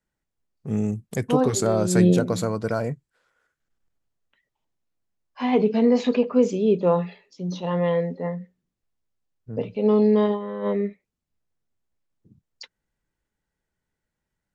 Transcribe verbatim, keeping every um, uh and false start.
Mm. E tu cosa sai già cosa Poi, voterai? eh, dipende su che quesito, sinceramente, Mm. perché non, ehm,